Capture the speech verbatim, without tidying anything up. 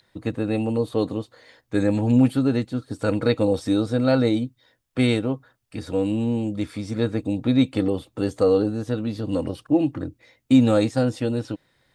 que tenemos nosotros, tenemos muchos derechos que están reconocidos en la ley, pero que son difíciles de cumplir y que los prestadores de servicios no los cumplen y no hay sanciones